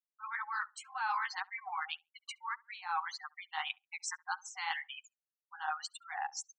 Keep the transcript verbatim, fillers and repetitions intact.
We were to work two hours every morning and two or three hours every night, except on Saturdays when I was to rest.